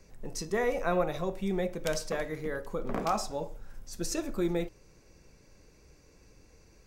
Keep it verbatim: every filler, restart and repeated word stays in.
And today I want to help you make the best dagger hair equipment possible, specifically make